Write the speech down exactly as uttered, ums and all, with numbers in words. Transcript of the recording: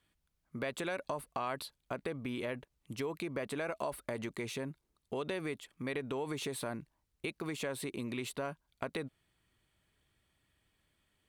Bachelor of arts ਅਤੇ B Ed ਜੋ ਕਿ ਬੈਚਲਰ ਆਫ ਐਜੂਕੇਸ਼ਨ, ਉਹਦੇ ਵਿੱਚ ਮੇਰੇ ਦੋ ਵਿਸ਼ੇ ਸਨ। ਇੱਕ ਵਿਸ਼ਾ ਸੀ ਇੰਗਲਿਸ਼ ਦਾ ਅਤੇ